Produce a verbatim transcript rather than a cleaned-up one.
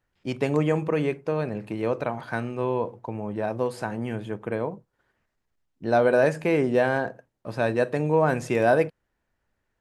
Y tengo ya un proyecto en el que llevo trabajando como ya dos años, yo creo. La verdad es que ya, o sea, ya tengo ansiedad de